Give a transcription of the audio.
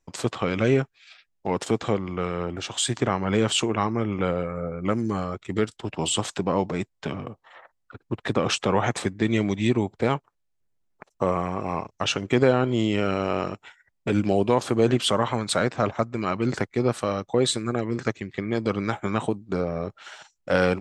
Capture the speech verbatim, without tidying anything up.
أضفتها إلي وأضفتها ل- لشخصيتي العملية في سوق العمل. آه، لما كبرت وتوظفت بقى وبقيت آه، هتقول كده أشطر واحد في الدنيا، مدير وبتاع. فعشان كده يعني آه، الموضوع في بالي بصراحة من ساعتها لحد ما قابلتك كده. فكويس إن أنا قابلتك، يمكن نقدر إن احنا ناخد آه،